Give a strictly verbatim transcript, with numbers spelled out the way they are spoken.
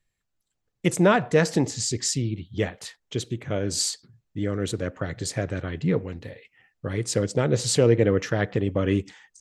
It's not destined to succeed yet, just because the owners of that practice had that idea one day, right? So it's not necessarily going to attract anybody